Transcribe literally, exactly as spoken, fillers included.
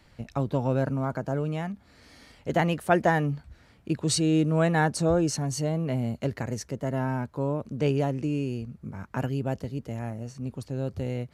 autogobernua Katalunian, eta nik faltan ikusi nuen atzo izan zen eh, elkarrizketarako deialdi ba, argi bat egitea, ez? Nik uste dut eh,